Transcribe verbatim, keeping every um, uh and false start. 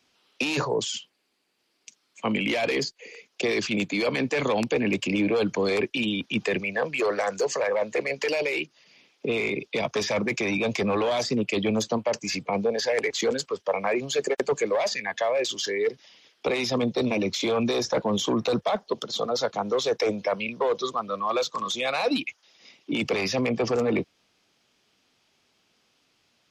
hijos, familiares que definitivamente rompen el equilibrio del poder y, y terminan violando flagrantemente la ley, eh, a pesar de que digan que no lo hacen y que ellos no están participando en esas elecciones, pues para nadie es un secreto que lo hacen. Acaba de suceder precisamente en la elección de esta consulta del pacto, personas sacando setenta mil votos cuando no las conocía nadie, y precisamente fueron elecciones